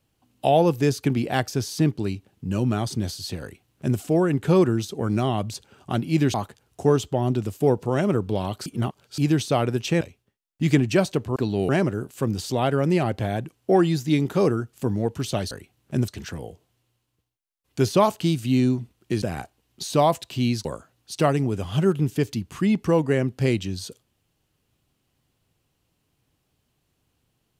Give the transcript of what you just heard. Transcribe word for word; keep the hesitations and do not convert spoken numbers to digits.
All of this can be accessed simply, no mouse necessary. And the four encoders, or knobs, on either block correspond to the four parameter blocks on either side of the channel. You can adjust a parameter from the slider on the iPad or use the encoder for more precise and the control. The SoftKey view is that SoftKeys are starting with one hundred fifty pre-programmed pages